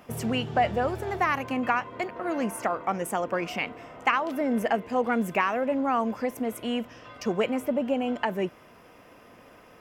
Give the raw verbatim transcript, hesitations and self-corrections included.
this week, but those in the Vatican got an early start on the celebration. Thousands of pilgrims gathered in Rome Christmas Eve to witness the beginning of a